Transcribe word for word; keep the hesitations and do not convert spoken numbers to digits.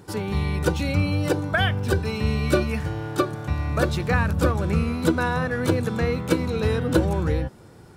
C to G and back to D, but you gotta throw an E minor in to make it a little more in.